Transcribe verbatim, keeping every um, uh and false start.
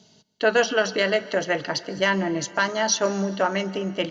Todos los dialectos del castellano en España son mutuamente inteligibles.